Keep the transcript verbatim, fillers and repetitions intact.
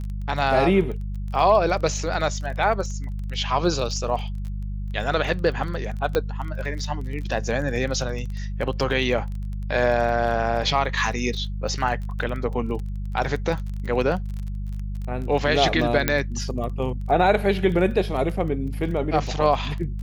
انا تقريبا اه لا بس انا سمعتها بس مش حافظها الصراحه. يعني انا بحب محمد، يعني بحب محمد اغاني محمد منير بتاعت زمان اللي هي مثلا ايه يا بطاقيه، آه شعرك حرير، بسمعك الكلام ده كله، عارف انت الجو ده. وفي عشق البنات سمعتهم. انا عارف عشق البنات دي عشان عارفها من فيلم امير افراح.